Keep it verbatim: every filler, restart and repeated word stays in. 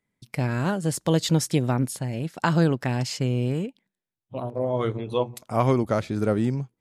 ze společnosti OneSafe. Ahoj Lukáši. Ahoj Honzo. Ahoj Lukáši, zdravím.